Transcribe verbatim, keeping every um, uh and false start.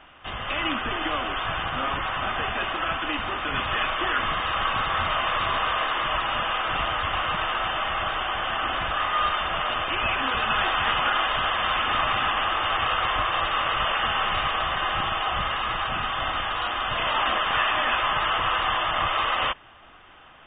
Anything goes. No, I think that's about to be put to the test here.